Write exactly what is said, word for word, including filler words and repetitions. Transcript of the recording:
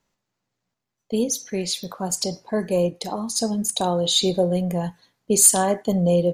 These priests requested Purgade to also install a Shiva Linga beside the native